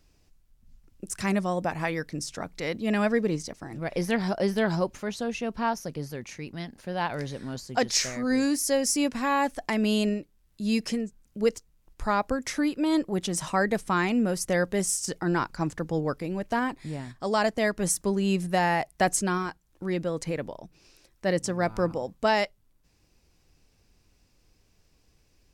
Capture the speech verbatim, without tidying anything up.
it's kind of all about how you're constructed. You know, everybody's different. Right. Is there is there hope for sociopaths? Like, is there treatment for that, or is it mostly just a true therapy? Sociopath? I mean, you can, with proper treatment, which is hard to find. Most therapists are not comfortable working with that. Yeah. A lot of therapists believe that that's not rehabilitatable, that it's irreparable. Wow. But